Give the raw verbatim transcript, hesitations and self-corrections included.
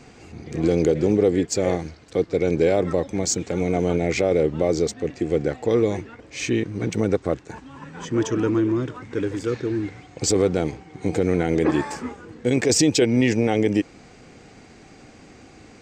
lângă Dumbrăvița, tot teren de iarbă. Acum suntem în amenajare, baza sportivă de acolo și mergem mai departe. Și meciurile mai mari, televizate, unde? O să vedem. Încă nu ne-am gândit. Încă, sincer, nici nu ne-am gândit.